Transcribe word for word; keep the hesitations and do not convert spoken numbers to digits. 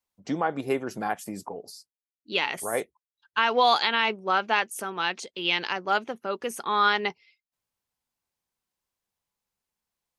do my behaviors match these goals? Yes. Right. I will. And I love that so much. And I love the focus on